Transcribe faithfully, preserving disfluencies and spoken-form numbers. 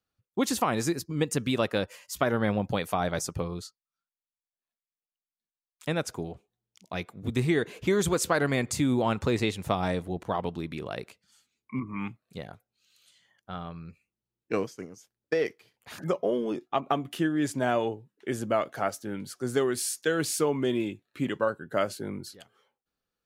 which is fine. It's, it's meant to be like a Spider-Man one point five, I suppose. And that's cool. Like here, here's what Spider-Man two on PlayStation five will probably be like. Mm-hmm. Yeah. Um, Yo, this thing is thick. The only I'm I'm curious now is about costumes, because there was there are so many Peter Parker costumes. Yeah.